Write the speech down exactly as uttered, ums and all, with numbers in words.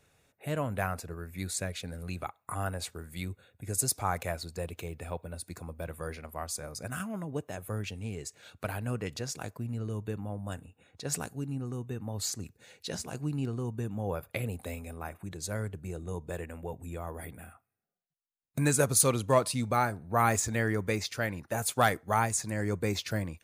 Head on down to the review section and leave an honest review, because this podcast was dedicated to helping us become a better version of ourselves. And I don't know what that version is, but I know that just like we need a little bit more money, just like we need a little bit more sleep, just like we need a little bit more of anything in life, we deserve to be a little better than what we are right now. And this episode is brought to you by Rise Scenario Based Training. That's right, Rise Scenario Based Training.